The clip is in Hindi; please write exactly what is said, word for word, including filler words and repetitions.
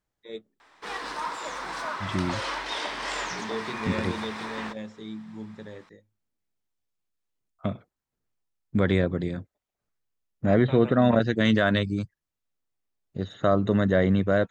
एक जी। दो तीन घंटे बढ़िया। दो तीन घंटे ऐसे ही घूमते रहे थे। हाँ, बढ़िया बढ़िया। मैं भी सोच रहा हूँ वैसे कहीं जाने की। इस साल तो मैं जा ही नहीं पाया।